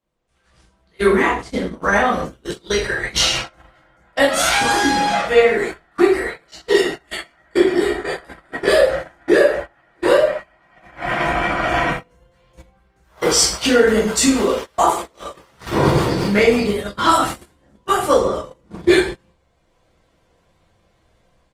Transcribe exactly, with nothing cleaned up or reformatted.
They wrapped him round with licorice and spun him very quickly. They secured him to a buffalo and made him huff and buffalo.